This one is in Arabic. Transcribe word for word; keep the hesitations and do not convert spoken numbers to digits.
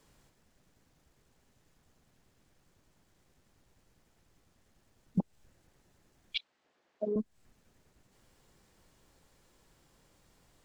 أيوة.